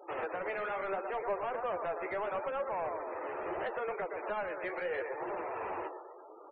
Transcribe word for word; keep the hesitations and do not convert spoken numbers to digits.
Se termina una relación con Marcos, así que bueno, pero vamos, esto nunca se sabe, siempre